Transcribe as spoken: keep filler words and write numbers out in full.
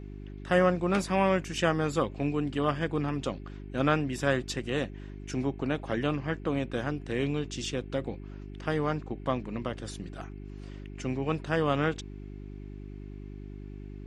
타이완군은 상황을 주시하면서 공군기와 해군 함정, 연안 미사일 체계에 중국군의 관련 활동에 대한 대응을 지시했다고 타이완 국방부는 밝혔습니다. 중국은 타이완을